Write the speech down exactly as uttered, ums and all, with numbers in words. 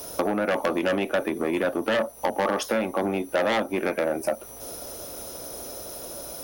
Eguneroko dinamikatik begiratuta, oporrostea inkognita da Agirrerentzat.